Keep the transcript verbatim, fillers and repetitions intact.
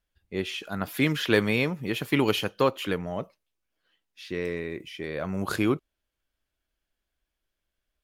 יש ענפים שלמים, יש אפילו רשתות שלמות, ש... שהמומחיות